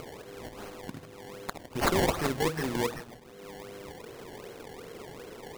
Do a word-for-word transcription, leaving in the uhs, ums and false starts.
Еще раз передай привет.